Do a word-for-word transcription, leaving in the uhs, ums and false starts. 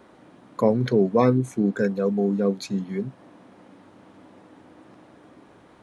港島灣附近有無幼稚園？